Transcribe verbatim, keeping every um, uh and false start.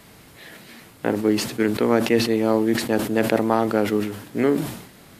Arba į stiprintuvą tiesiai jau vyks net ne per magą, žodžiu. Nu,